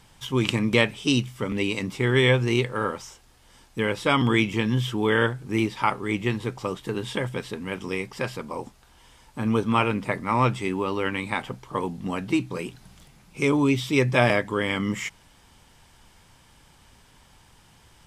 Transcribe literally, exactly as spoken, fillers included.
we can get heat from the interior of the Earth. There are some regions where these hot regions are close to the surface and readily accessible. And with modern technology, we're learning how to probe more deeply. Here we see a diagram